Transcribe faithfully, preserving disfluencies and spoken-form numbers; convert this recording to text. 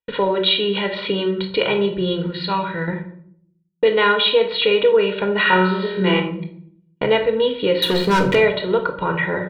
beautiful would she have seemed to any being who saw her. But now she had strayed away from the houses of men, and Epimetheus was not there to look upon her.